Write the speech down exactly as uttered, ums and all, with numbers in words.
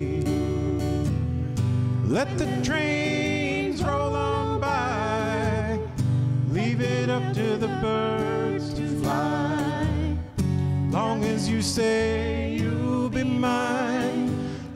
Let the trains roll on by, leave it up to the birds to fly. Long as you say you'll be mine,